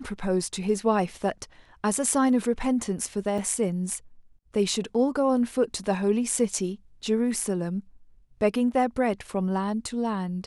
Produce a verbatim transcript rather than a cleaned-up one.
proposed to his wife that, as a sign of repentance for their sins, they should all go on foot to the holy city, Jerusalem, begging their bread from land to land.